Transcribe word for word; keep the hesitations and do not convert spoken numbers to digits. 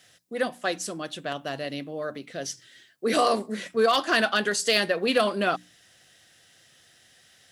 we don't fight so much about that anymore because we all we all kind of understand that we don't know.